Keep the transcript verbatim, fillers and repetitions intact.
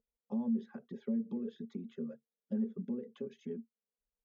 Armies had to throw bullets at each other, and if a bullet touched you,